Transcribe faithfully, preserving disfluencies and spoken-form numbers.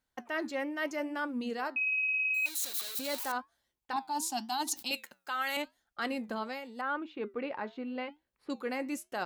आतां जेन्ना जेन्ना मीरा सकयल येता ताका सदांच एक काळें आनी धवें लांब शेंपडी आशिल्लें सुकणें दिसता.